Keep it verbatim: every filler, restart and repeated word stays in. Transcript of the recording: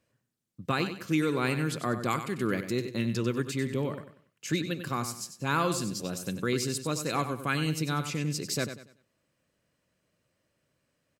Bite clear liners are doctor-directed and delivered to your door. Treatment costs thousands less than braces, plus they offer financing options, except